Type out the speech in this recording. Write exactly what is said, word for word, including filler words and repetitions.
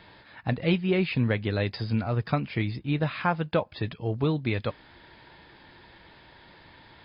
and aviation regulators in other countries either have adopted or will be adopted